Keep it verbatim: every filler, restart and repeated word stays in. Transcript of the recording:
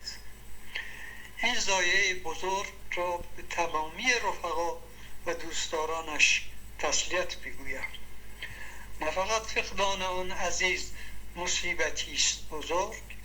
این ضایعه بزرگ را به تمامی رفقا و دوستدارانش تسلیت میگویم. نه فقط فقدان آن عزیز مصیبتی است بزرگ،